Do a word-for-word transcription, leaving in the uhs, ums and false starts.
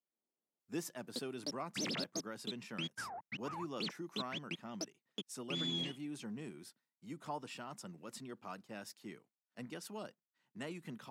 This episode is brought to you by Progressive Insurance. Whether you love true crime or comedy, celebrity interviews or news, you call the shots on what's in your podcast queue. And guess what? Now you can call